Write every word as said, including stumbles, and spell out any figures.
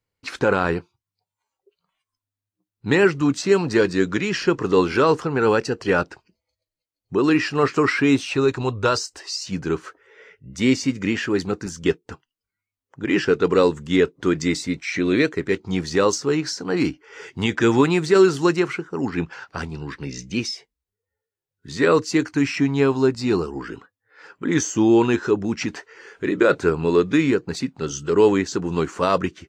Вторая. Между тем дядя Гриша продолжал формировать отряд. Было решено, что шесть человек ему даст Сидоров, десять Гриша возьмет из гетто. Гриша отобрал в гетто десять человек и опять не взял своих сыновей, никого не взял из владевших оружием, а они нужны здесь. Взял те, кто еще не овладел оружием. В лесу он их обучит. Ребята молодые, относительно здоровые, с обувной фабрики.